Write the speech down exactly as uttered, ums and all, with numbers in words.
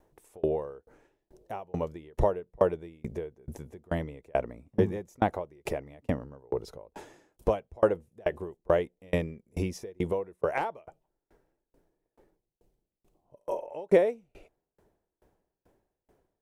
for album of the year, part of part of the the, the, the Grammy Academy. It, it's not called the Academy. I can't remember what it's called, but part of that group, right? And he said he voted for ABBA. Oh, okay.